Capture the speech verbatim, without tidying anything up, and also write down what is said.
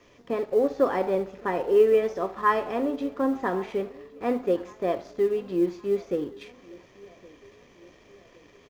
can also identify areas of high energy consumption and take steps to reduce usage.